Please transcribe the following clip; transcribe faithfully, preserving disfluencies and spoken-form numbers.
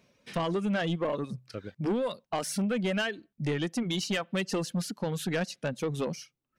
Bağladın ha, iyi bağladın. Tabii. Bu aslında genel devletin bir işi yapmaya çalışması konusu gerçekten çok zor.